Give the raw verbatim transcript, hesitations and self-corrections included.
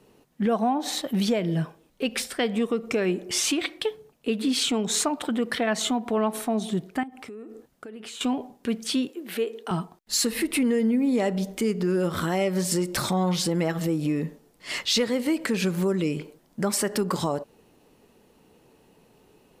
Laurence Vielle. Extrait du recueil Cirque, édition Centre de création pour l'enfance de Tinqueux, collection Petit V A. Ce fut une nuit habitée de rêves étranges et merveilleux. J'ai rêvé que je volais dans cette grotte.